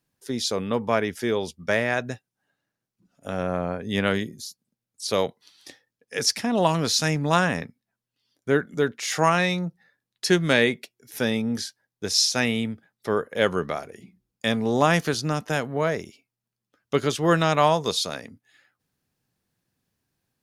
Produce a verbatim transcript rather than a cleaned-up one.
so nobody feels bad. Uh, you know, so it's kind of along the same line. They're they're trying to make things the same for everybody. And life is not that way, because we're not all the same.